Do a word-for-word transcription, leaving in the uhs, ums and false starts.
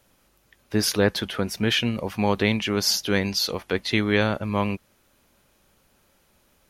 This led to transmission of more dangerous strains of bacteria among